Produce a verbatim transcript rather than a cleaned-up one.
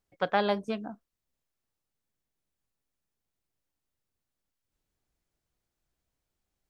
पता लग जाएगा।